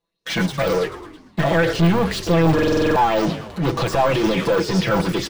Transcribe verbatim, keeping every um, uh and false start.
By the way. Now, Eric, can you explain how the causality link does in terms of